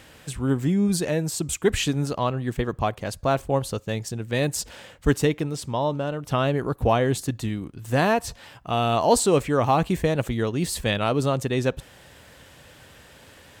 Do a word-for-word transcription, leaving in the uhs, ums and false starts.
reviews and subscriptions on your favorite podcast platform. So thanks in advance for taking the small amount of time it requires to do that. Uh, also, if you're a hockey fan, if you're a Leafs fan, I was on today's episode